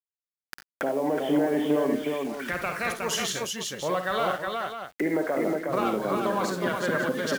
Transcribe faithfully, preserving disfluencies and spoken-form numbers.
Καλό μεσημέρι σε όλους. Καταρχάς, πώς είσαι? Όλα καλά? Είμαι καλά. Μπράβο, αυτό μας ενδιαφέρει από την